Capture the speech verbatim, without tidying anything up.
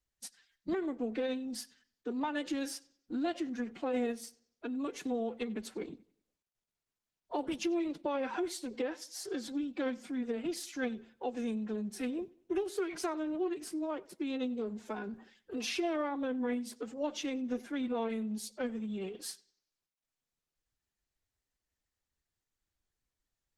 memorable games, the managers, legendary players, and much more in between. I'll be joined by a host of guests as we go through the history of the England team, but also examine what it's like to be an England fan and share our memories of watching the Three Lions over the years.